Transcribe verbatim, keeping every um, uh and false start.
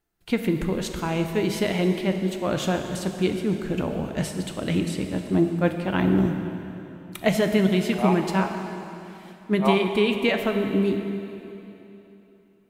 kan finde på at strejfe. Især hankattene, tror jeg, så, så bliver de jo kørt over. Altså, det tror jeg da helt sikkert, man godt kan regne med. Altså, det er en risiko, ja. man tager. Men ja. det, det er ikke derfor min